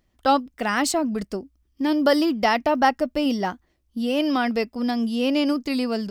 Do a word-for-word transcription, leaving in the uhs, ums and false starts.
Laptop crash ಆಗ್ಬಿಡ್ತು. ನನ್ ಬಲ್ಲಿ ಡಾಟಾ ಬ್ಯಾಕಪ್ಪೇ ಇಲ್ಲ, ಏನ್ ಮಾಡ್ಬೇಕು ನಂಗ್ ಏನೇನೂ ತಿಳೀವಲ್ದು.